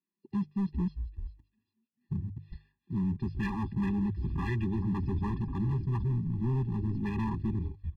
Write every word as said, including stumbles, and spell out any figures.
Das passt, das. Das wäre auch meine nächste Frage gewesen, was ihr heute anders machen würdet. Also es wäre auf jeden Fall